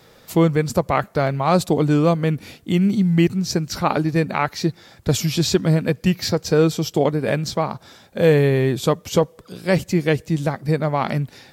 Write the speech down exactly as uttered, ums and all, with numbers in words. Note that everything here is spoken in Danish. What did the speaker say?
fået en venstreback, der er en meget stor leder, men inde i midten centralt i den akse, der synes jeg simpelthen, at Dix har taget så stort et ansvar, øh, så, så rigtig, rigtig langt hen ad vejen,